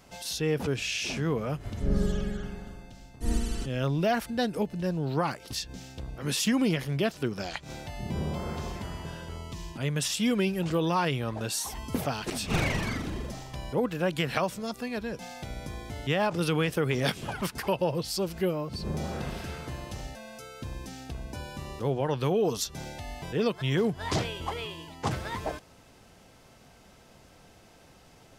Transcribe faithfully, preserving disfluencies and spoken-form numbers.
say for sure. Yeah, left and then up and then right. I'm assuming I can get through there. I'm assuming and relying on this fact. Oh, did I get health from that thing? I did. Yeah, but there's a way through here. Of course, of course. Oh, what are those? They look new.